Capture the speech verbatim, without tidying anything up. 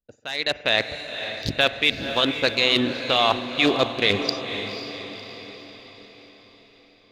Side effect, Stepit once again saw few upgrades.